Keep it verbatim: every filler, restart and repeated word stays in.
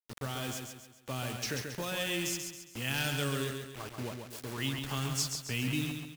surprised by trick plays. Yeah, there were like, what, three punts, maybe?